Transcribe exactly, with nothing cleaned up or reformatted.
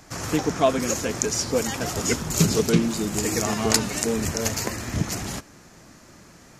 I think we're probably going to take this. Go ahead and catch this. Yep. That's what they usually do. Take it on. on.